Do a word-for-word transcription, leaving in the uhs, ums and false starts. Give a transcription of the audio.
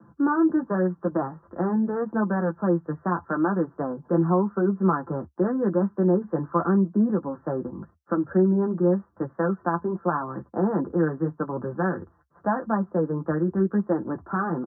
Mom deserves the best, and there's no better place to shop for Mother's Day than Whole Foods Market. They're your destination for unbeatable savings, from premium gifts to show-stopping flowers and irresistible desserts. Start by saving thirty-three percent with Prime